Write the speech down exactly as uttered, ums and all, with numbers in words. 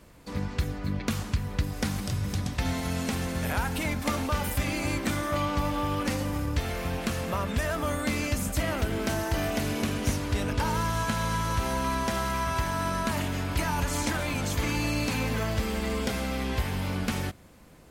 I can't put my finger on it. My memory is telling lies, and I got a strange feeling.